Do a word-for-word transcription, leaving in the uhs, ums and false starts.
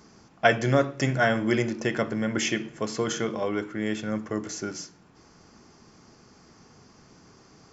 I do not think I am willing to take up the membership for social or recreational purposes.